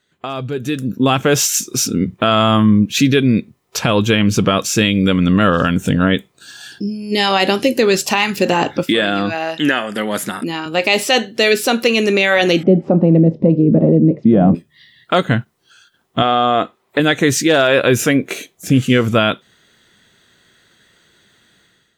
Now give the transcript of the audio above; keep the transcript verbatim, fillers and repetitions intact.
Uh, but did Lapis, um, she didn't tell James about seeing them in the mirror or anything, right? No, I don't think there was time for that before yeah. you... Uh, no, there was not. No, like I said, there was something in the mirror and they did something to Miss Piggy, but I didn't explain. Yeah. Okay. Uh, in that case, yeah, I, I think thinking of that